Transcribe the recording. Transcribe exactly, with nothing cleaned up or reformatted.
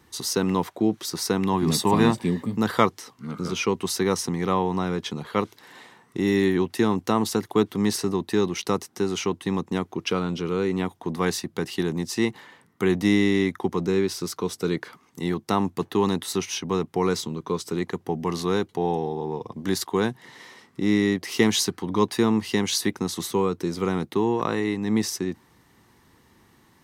съвсем нов клуб, съвсем нови на условия. На хард, на хард, защото сега съм играл най-вече на хард. И отивам там, след което мисля да отида до Щатите, защото имат няколко чаленджера и няколко двайсет и пет хилядници преди Купа Дейвис с Коста Рика. И оттам пътуването също ще бъде по-лесно до Коста Рика, по-бързо е, по-близко е. И хем ще се подготвям, хем ще свикна с условията и с времето, а и не ми се